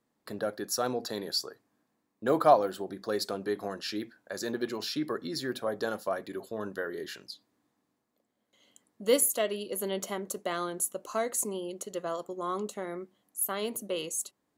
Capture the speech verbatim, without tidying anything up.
conducted simultaneously. No collars will be placed on bighorn sheep, as individual sheep are easier to identify due to horn variations. This study is an attempt to balance the park's need to develop long-term, science-based